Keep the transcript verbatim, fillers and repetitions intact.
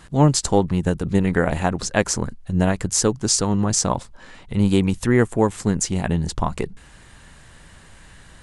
Lawrence told me that the vinegar I had was excellent and that I could soak the stone myself, and he gave me three or four flints he had in his pocket.